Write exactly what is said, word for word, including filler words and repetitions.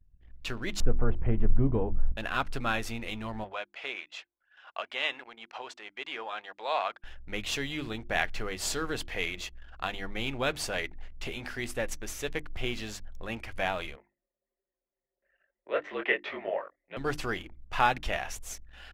To reach the first page of Google, then optimizing a normal web page. Again, when you post a video on your blog, make sure you link back to a service page on your main website to increase that specific page's link value. Let's look at two more. Number three, podcasts.